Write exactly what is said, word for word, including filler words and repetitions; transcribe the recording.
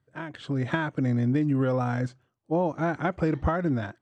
actually happening, and then you realize, well, I, I played a part in that.